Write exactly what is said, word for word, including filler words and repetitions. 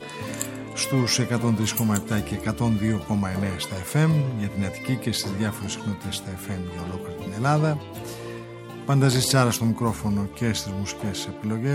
στους εκατόν τρία κόμμα επτά και εκατόν δύο κόμμα εννέα στα εφ εμ για την Αττική και στις διάφορες συχνότητες στα εφ εμ για ολόκληρη την Ελλάδα. Πανταζής Τσάρας στο μικρόφωνο και στις μουσικές επιλογές.